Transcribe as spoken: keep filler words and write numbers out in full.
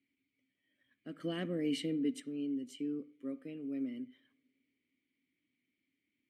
A collaboration between the two broken women